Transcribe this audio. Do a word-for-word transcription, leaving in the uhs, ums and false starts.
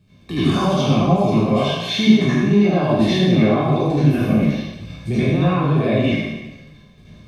Als het maar mogelijk was, circuleerde al decennia lang over de gemeente, met name bij dieren.